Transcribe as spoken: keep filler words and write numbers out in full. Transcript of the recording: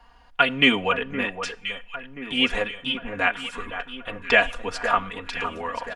I knew what it meant. Eve had eaten that fruit, and death was come into the world.